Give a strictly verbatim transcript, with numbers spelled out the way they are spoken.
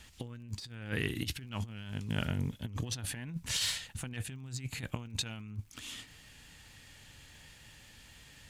Und äh, ich bin auch ein, ein, ein großer Fan von der Filmmusik. Und ähm,